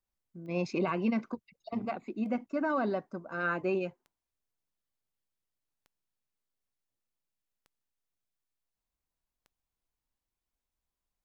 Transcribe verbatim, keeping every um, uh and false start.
ماشي. العجينة تكون بتلزق في ايدك كده ولا بتبقى عادية؟